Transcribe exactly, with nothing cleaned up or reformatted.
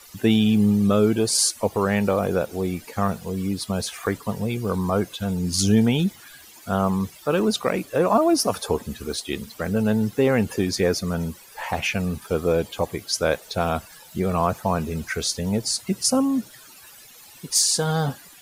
the modus operandi that we currently use most frequently, remote and Zoomy. Um, but it was great. I always love talking to the students, Brendan, and their enthusiasm and passion for the topics that uh, you and I find interesting. It's it's um it's uh,